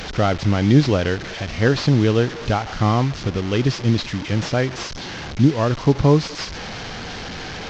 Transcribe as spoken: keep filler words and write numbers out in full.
Subscribe to my newsletter at harrison wheeler dot com for the latest industry insights, new article posts,